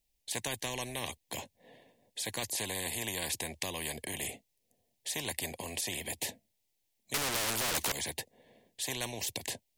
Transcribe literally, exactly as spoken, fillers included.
Se taitaa olla naakka. Se katselee hiljaisten talojen yli. Silläkin on siivet. Minulla on valkoiset, sillä mustat.